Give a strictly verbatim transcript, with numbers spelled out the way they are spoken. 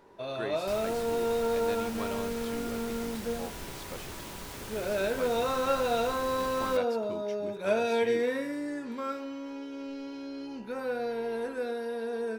uh, Grace High School, and then he went on to, I think, he was involved with special teams. Quarterbacks coach with L S U.